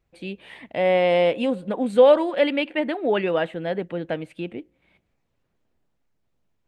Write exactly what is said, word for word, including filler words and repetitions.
É, e o, o Zoro, ele meio que perdeu um olho, eu acho, né? Depois do time skip.